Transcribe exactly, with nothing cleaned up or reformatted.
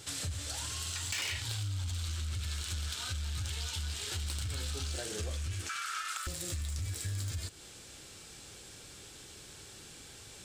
ಸೂಪರಾಗಿದೆ.